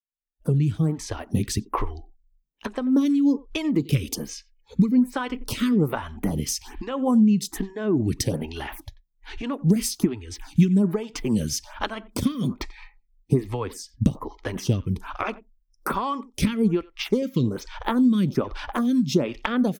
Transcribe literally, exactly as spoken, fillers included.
Only hindsight makes it cruel. And the manual indicators. We're inside a caravan, Dennis. No one needs to know we're turning left. You're not rescuing us, you're narrating us, and I can't. His voice buckled, then sharpened. I can't carry your cheerfulness, and my job, and Jade, and a